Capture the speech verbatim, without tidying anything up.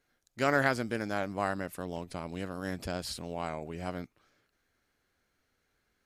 Gunnar hasn't been in that environment for a long time. We haven't ran tests in a while. We haven't